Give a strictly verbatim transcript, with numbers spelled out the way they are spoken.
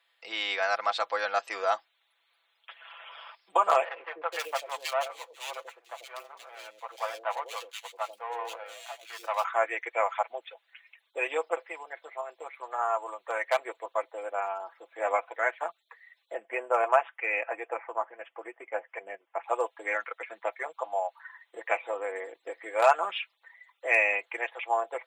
y ganar más apoyo en la ciudad? Bueno, entiendo que el Partido Popular tuvo representación eh, por cuarenta votos, por tanto eh, hay que trabajar y hay que trabajar mucho. Pero yo percibo en estos momentos una voluntad de cambio por parte de la sociedad barcelonesa. Entiendo además que hay otras formaciones políticas que en el pasado tuvieron representación, como el caso de, de Ciudadanos, eh, que en estos momentos